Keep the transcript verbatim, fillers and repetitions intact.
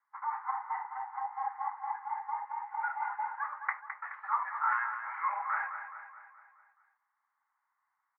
Sometimes girlfriend